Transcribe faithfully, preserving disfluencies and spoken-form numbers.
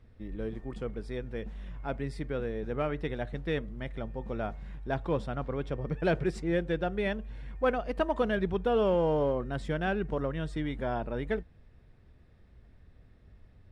lo del discurso del presidente al principio de, de viste que la gente mezcla un poco la, las cosas, ¿no? Aprovecha para pegar al presidente también. Bueno, estamos con el diputado nacional por la Unión Cívica Radical.